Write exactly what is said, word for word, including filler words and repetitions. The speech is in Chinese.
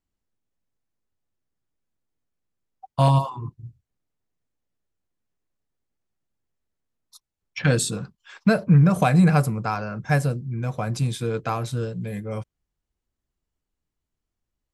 哦，确实。那你的环境它怎么搭的？拍摄你的环境是搭的是哪个